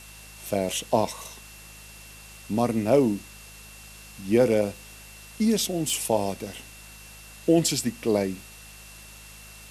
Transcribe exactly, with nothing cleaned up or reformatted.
vers agt. Maar nou, Here, U is ons Vader, ons is die klei.